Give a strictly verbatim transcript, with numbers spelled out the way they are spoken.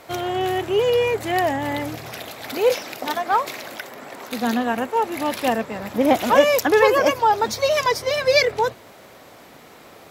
लिए जाए। नील गाना गाओ। ये गाना गा रहा था अभी, बहुत प्यारा प्यारा। अभी मछली है, मछली है वीर, बहुत